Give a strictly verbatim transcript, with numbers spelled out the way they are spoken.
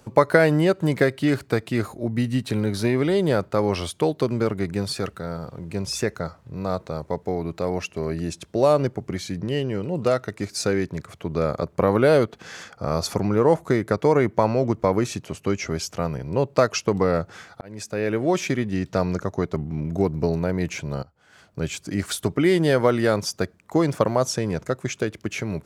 Пока нет никаких таких убедительных заявлений от того же Столтенберга, генсека, генсека НАТО, по поводу того, что есть планы по присоединению. Ну да, каких-то советников туда отправляют а, с формулировкой, которые помогут повысить устойчивость страны. Но так, чтобы они стояли в очереди, и там на какой-то год было намечено, значит, их вступление в альянс, такой информации нет. Как вы считаете, почему?